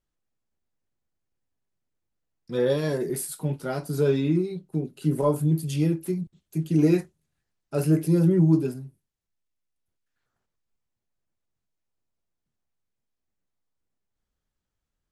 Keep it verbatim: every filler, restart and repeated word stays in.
É, esses contratos aí com- que envolvem muito dinheiro tem, tem que ler as letrinhas miúdas, né?